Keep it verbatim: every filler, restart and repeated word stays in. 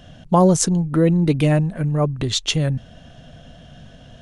Mollison grinned again and rubbed his chin.